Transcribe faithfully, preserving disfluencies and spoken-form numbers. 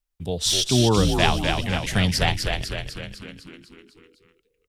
store of value, value transacting.